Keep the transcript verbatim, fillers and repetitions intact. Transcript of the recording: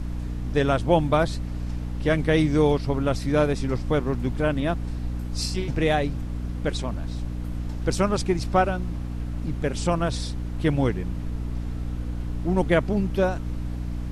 de las bombas que han caído sobre las ciudades y los pueblos de Ucrania, siempre hay personas. Personas que disparan y personas que mueren. Uno que apunta